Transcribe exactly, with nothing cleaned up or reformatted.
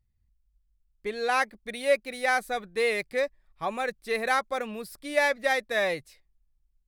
पिल्लाक प्रिय क्रियासभ देखि हमर चेहरा पर मुसुकी आबि जाइत अछि।